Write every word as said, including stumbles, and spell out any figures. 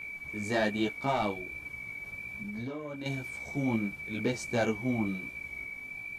زادي قاو دلونه فخون البسترهون